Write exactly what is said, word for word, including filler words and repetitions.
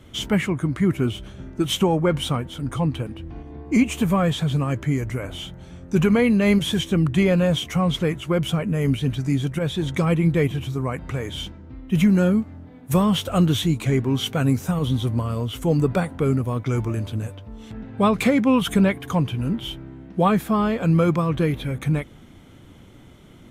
special computers that store websites and content. Each device has an I P address. The domain name system D N S translates website names into these addresses, guiding data to the right place. Did you know? Vast undersea cables spanning thousands of miles form the backbone of our global internet. While cables connect continents, Wi-Fi and mobile data connect